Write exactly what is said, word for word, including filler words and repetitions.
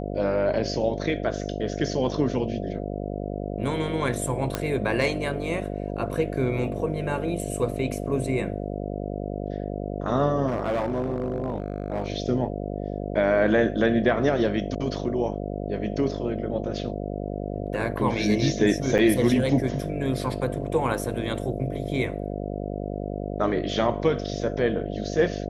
Euh, elles sont rentrées parce que... Est-ce qu'elles sont rentrées aujourd'hui déjà? Non, non, non, elles sont rentrées bah, l'année dernière, après que mon premier mari se soit fait exploser. Ah, alors non, non, non, non. Alors justement, euh, l'année dernière, il y avait d'autres lois, il y avait d'autres réglementations. D'accord, mais il y a dit ça, ça, ça dirait que tout ne change pas tout le temps, là, ça devient trop compliqué. Non mais j'ai un pote qui s'appelle Youssef,